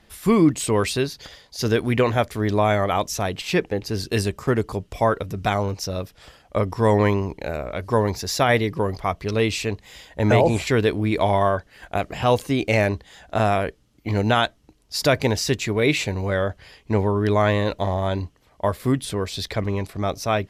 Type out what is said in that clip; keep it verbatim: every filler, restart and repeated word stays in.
food sources so that we don't have to rely on outside shipments is, is a critical part of the balance of a growing uh, a growing society, a growing population, and Health. making sure that we are uh, healthy and uh, you know not stuck in a situation where you know we're reliant on our food sources coming in from outside.